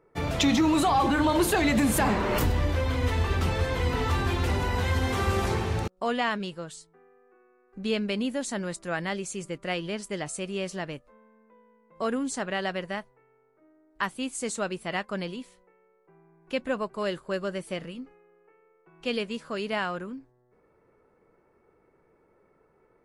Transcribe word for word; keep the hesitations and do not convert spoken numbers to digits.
Çocuğumuzu aldırmamı söyledin sen. Hola amigos. Bienvenidos a nuestro análisis de trailers de la serie Slavet. ¿Orun sabrá la verdad? ¿Aziz se suavizará con Elif? ¿Qué provocó el juego de Zerrin? ¿Qué le dijo Ira a Orun?